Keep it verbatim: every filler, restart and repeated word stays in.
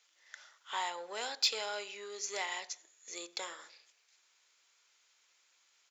I will tell you that they done.